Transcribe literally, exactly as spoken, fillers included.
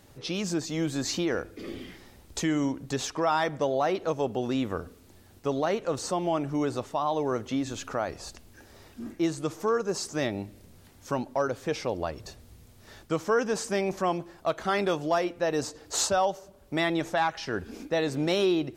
Jesus uses here to describe the light of a believer, the light of someone who is a follower of Jesus Christ, is the furthest thing from artificial light. The furthest thing from a kind of light that is self-manufactured, that is made